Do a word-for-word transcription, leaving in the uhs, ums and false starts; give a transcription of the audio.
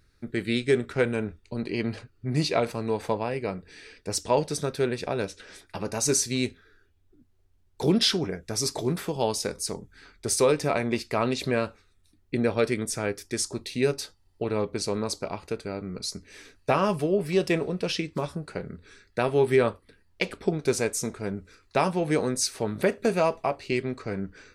bewegen können und eben nicht einfach nur verweigern. Das braucht es natürlich alles. Aber das ist wie Grundschule, das ist Grundvoraussetzung. Das sollte eigentlich gar nicht mehr in der heutigen Zeit diskutiert oder besonders beachtet werden müssen. Da, wo wir den Unterschied machen können, da, wo wir Eckpunkte setzen können, da, wo wir uns vom Wettbewerb abheben können,